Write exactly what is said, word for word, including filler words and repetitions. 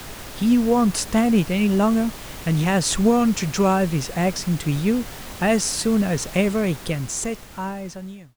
He won't stand it any longer, and he has sworn to drive his axe into you as soon as ever he can set eyes on you.